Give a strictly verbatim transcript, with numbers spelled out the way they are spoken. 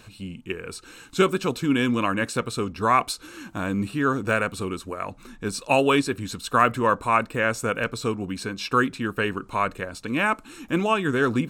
he is. So I hope that you'll tune in when our next episode drops and hear that episode as well. As always, if you subscribe to our podcast, that episode will be sent straight to your favorite podcasting app. And while you're there, leave